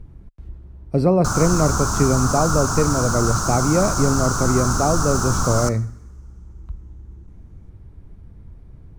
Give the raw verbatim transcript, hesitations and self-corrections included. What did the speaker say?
És a l'extrem nord-occidental del terme de Vallestàvia i el nord-oriental del d'Estoer.